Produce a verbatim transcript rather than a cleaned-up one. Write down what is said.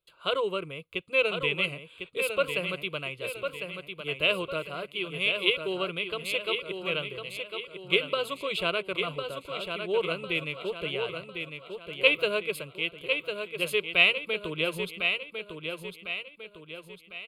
हर over में कितने run देने हैं इस पर सहमति बनाई जाती है। सहमति ये तय होता था कि उन्हें एक ओवर में कम से कम इतने रन कम से कम गेंदबाजों को इशारा करना होता था कि वो रन देने को तैयार रन देने को तैयार। कई तरह के संकेत कई तरह के जैसे पैंट में तोलिया घूस पैंट में तोलिया घूस पैंट में तोलिया घूस पैंट